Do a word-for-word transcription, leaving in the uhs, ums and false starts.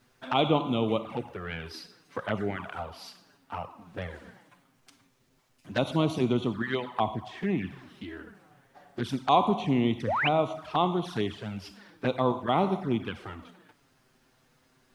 I don't know what hope there is for everyone else out there. And that's why I say there's a real opportunity here. There's an opportunity to have conversations that are radically different